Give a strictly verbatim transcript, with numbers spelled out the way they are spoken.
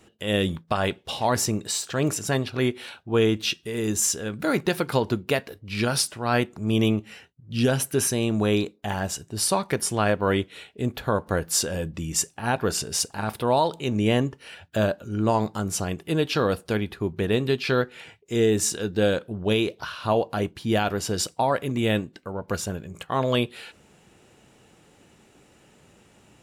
Uh, by parsing strings, essentially, which is uh, very difficult to get just right, meaning just the same way as the sockets library interprets uh, these addresses. After all, in the end, a long unsigned integer, a thirty-two bit integer, is the way how I P addresses are in the end represented internally.